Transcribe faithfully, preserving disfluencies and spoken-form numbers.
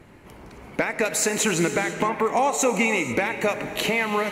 Backup sensors in the back bumper. Also gain a backup camera